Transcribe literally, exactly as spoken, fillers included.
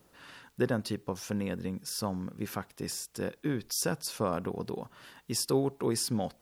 Det är den typ av förnedring som vi faktiskt utsätts för då och då. I stort och i smått